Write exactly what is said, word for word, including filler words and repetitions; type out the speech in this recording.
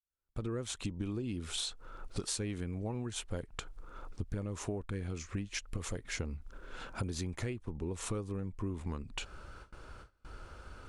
Paderewski believes that, save in one respect, the pianoforte has reached perfection and is incapable of further improvement.